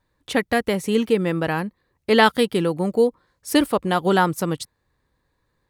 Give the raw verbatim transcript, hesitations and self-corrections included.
چھٹہ تحصیل کے ممبران علاقے کے لوگوں کو صرف اپنا غلام سمجھتے